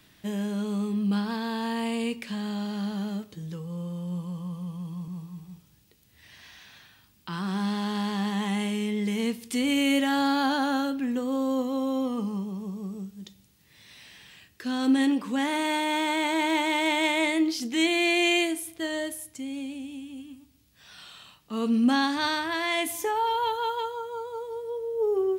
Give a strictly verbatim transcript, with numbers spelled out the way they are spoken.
Fill my cup, Lord, I lift it up, Lord, come and quench this thirsting of my soul.